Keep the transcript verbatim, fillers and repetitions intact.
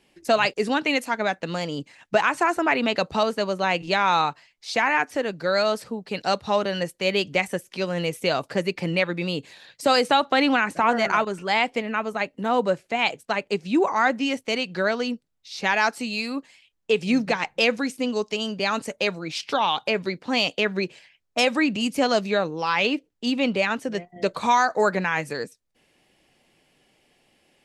So like, it's one thing to talk about the money, but I saw somebody make a post that was like, y'all, shout out to the girls who can uphold an aesthetic. That's a skill in itself, because it can never be me. So it's so funny when I saw that, I was laughing and I was like, no, but facts. Like, if you are the aesthetic girly, shout out to you. If you've got every single thing down to every straw, every plant, every every detail of your life, even down to the, the car organizers.